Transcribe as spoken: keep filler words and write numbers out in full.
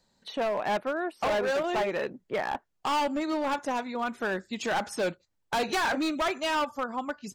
show ever, so oh, I was really? excited. Yeah. Oh, maybe we'll have to have you on for a future episode. Uh, yeah, I mean, right now for Hallmarkies